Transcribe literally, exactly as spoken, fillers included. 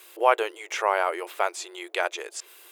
Why don't you try out your fancy new gadgets?